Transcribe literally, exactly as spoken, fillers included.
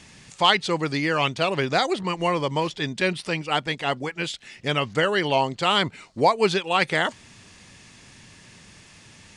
fights over the year on television. That was one of the most intense things I think I've witnessed in a very long time. What was it like after?